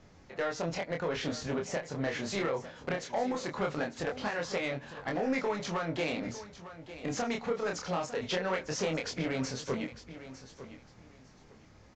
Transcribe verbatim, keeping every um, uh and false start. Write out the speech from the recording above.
There are some technical issues to do with sets of measure zero, but it's almost equivalent to the planner saying, I'm only going to run games in some equivalence class that generate the same experiences for you.